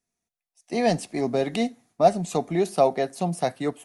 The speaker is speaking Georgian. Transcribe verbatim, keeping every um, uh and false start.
სტივენ სპილბერგი მას მსოფლიოს საუკეთესო მსახიობს